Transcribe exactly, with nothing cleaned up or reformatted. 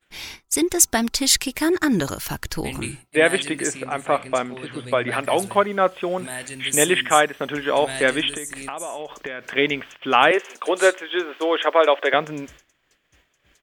sind es beim Tischkickern andere Faktoren. Sehr wichtig ist einfach beim Tischfußball die Hand-Augen-Koordination. Schnelligkeit ist natürlich auch sehr wichtig, aber auch der Trainingsfleiß. Grundsätzlich ist es so, ich habe halt auf der ganzen